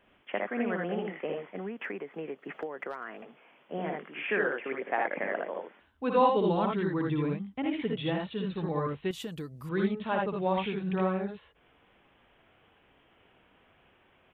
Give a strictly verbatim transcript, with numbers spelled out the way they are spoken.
Check for any remaining stains and retreat as needed before drying. And be sure to read the fabric care labels. With all the laundry we're doing, any suggestions for more efficient or green type of washers and dryers?